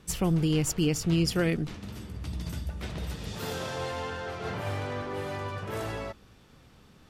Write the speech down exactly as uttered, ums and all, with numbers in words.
From the S B S Newsroom.